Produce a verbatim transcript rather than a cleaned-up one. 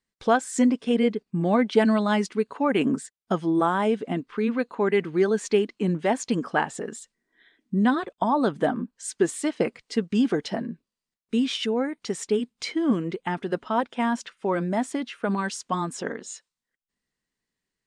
plus syndicated, more generalized recordings of live and pre-recorded real estate investing classes, not all of them specific to Beaverton. Be sure to stay tuned after the podcast for a message from our sponsors.